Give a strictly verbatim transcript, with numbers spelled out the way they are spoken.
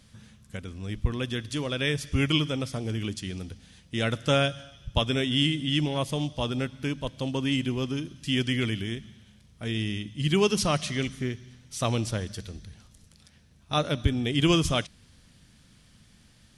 കരുതുന്നു. ഇപ്പോഴുള്ള ജഡ്ജി വളരെ സ്പീഡിൽ തന്നെ സംഗതികൾ ചെയ്യുന്നുണ്ട്. ഈ അടുത്ത പതിന ഈ ഈ മാസം പതിനെട്ട് പത്തൊമ്പത് ഇരുപത് തീയതികളിൽ ഈ ഇരുപത് സാക്ഷികൾക്ക് സമൻസ് അയച്ചിട്ടുണ്ട്. പിന്നെ ഇരുപത് സാക്ഷി